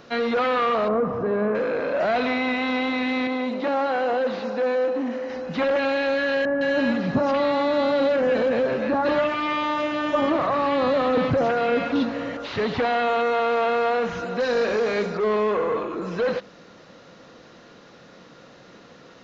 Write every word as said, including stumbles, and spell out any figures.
شکست